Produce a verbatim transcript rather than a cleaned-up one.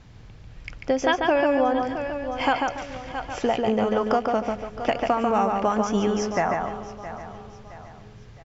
The South Korean won held flat in the local platform while bonds yields fell.